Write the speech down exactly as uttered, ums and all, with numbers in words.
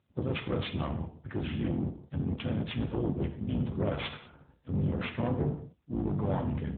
Let us rest now, because you and Lieutenant Smith Oldwick need rest, and when you are stronger, we will go on again.